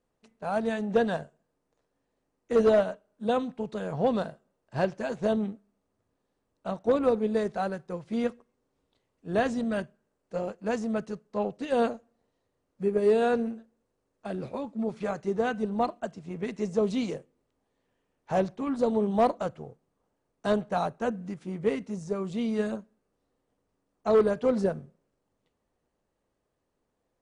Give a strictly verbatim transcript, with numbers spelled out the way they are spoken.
تعالي عندنا، إذا لم تطعهما هل تأثم؟ أقول وبالله تعالى التوفيق. لازمت لازمت التوطئة ببيان الحكم في اعتداد المرأة في بيت الزوجية. هل تلزم المرأة أن تعتد في بيت الزوجية أو لا تلزم؟